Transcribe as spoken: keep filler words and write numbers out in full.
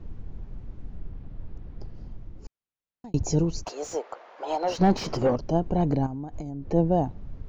Знаете русский язык? Мне нужна четвертая программа эн тэ вэ.